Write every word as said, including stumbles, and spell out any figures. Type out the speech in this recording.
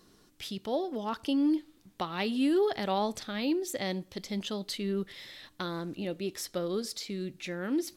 people walking by you at all times and potential to, um, you know, be exposed to germs.